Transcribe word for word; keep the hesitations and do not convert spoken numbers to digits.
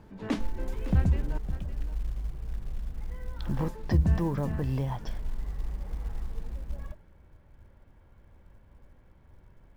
Вот ты дура, блядь.